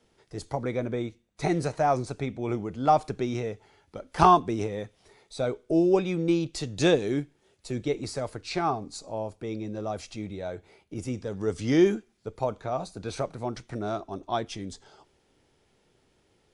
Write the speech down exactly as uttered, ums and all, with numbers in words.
There's probably going to be tens of thousands of people who would love to be here but can't be here. So all you need to do to get yourself a chance of being in the live studio is either review the podcast, The Disruptive Entrepreneur, on iTunes,